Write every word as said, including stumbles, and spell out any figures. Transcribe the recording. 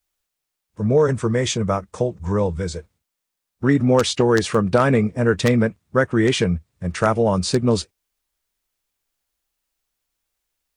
For more information about Colt Grill, visit. Read more stories from dining, entertainment, recreation, and travel on Signals.